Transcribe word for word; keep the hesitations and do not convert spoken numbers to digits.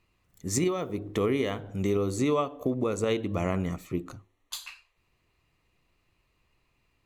Ziwa Victoria ndilo ziwa kubwa zaidi barani Afrika.